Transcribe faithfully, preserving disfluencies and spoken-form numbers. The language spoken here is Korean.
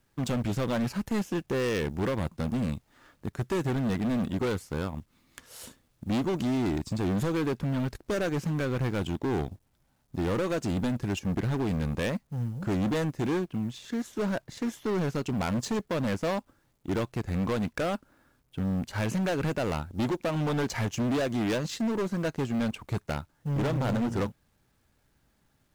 전 비서관이 사퇴했을 때 물어봤더니 그때 들은 얘기는 이거였어요. 미국이 진짜 윤석열 대통령을 특별하게 생각을 해가지고 여러 가지 이벤트를 준비를 하고 있는데 음. 그 이벤트를 좀 실수하, 실수해서 좀 망칠 뻔해서 이렇게 된 거니까 좀 잘 생각을 해달라. 미국 방문을 잘 준비하기 위한 신호로 생각해주면 좋겠다. 음. 이런 반응을 들었고